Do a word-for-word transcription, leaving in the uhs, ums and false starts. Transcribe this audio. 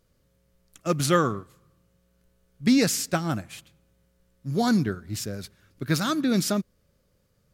Observe. Be astonished. Wonder, he says, because I'm doing something